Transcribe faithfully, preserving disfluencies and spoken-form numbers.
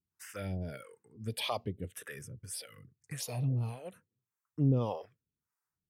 the the topic of today's episode. Is that allowed? No.